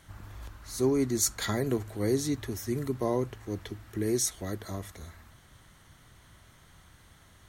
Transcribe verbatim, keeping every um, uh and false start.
So it is kind of crazy to think about what took place right after.